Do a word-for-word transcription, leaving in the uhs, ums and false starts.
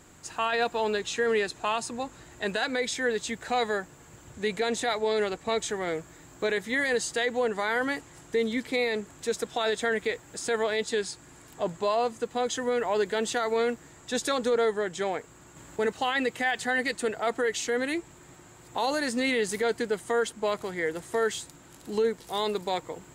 as high up on the extremity as possible, and that makes sure that you cover the gunshot wound or the puncture wound. But if you're in a stable environment, then you can just apply the tourniquet several inches above the puncture wound or the gunshot wound. Just don't do it over a joint. When applying the cat tourniquet to an upper extremity, all that is needed is to go through the first buckle here, the first loop on the buckle.